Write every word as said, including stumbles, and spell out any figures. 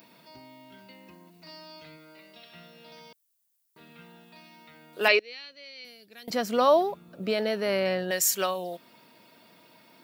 La idea de Granja Slow viene del slow